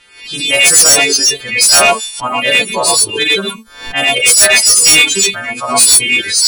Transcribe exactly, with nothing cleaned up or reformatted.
He exercises it himself on a medical hospital and expects to see treatment in the next few years.